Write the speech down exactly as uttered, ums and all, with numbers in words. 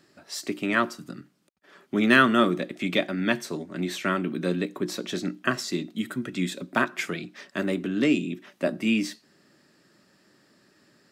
sticking out of them. We now know that if you get a metal and you surround it with a liquid such as an acid, you can produce a battery, and they believe that these